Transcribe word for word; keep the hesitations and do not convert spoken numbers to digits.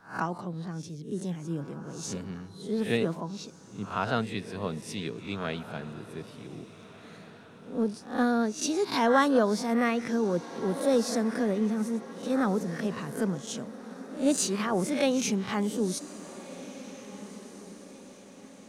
高空上，其实毕竟还是有点危险，嗯、就是有风险。你爬上去之后，你自己有另外一番的这个体悟。我呃，其实台湾游山那一刻，我我最深刻的印象是，天哪，我怎么可以爬这么久？因为其他我是跟一群攀树